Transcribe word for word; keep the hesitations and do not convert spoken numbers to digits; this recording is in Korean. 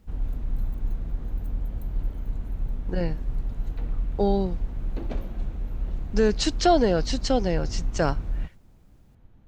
네. 오, 네, 추천해요. 추천해요. 진짜.